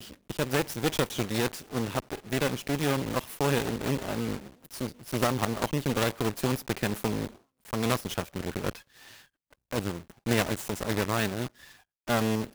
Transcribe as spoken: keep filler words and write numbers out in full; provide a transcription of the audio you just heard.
ich, ich habe selbst Wirtschaft studiert und habe weder im Studium noch vorher in irgendeinem Zusammenhang, auch nicht im Bereich Korruptionsbekämpfung, von Genossenschaften gehört. Also mehr als das Allgemeine. Ähm,